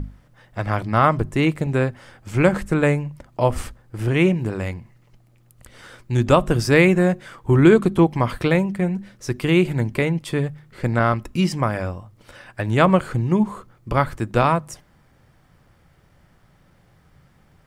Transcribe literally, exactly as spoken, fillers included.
En haar naam betekende vluchteling of vreemdeling. Nu dat terzijde, hoe leuk het ook mag klinken, ze kregen een kindje genaamd Ismaël. En jammer genoeg bracht de daad